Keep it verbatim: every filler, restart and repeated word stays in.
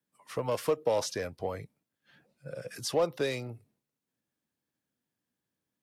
from a football standpoint, uh, it's one thing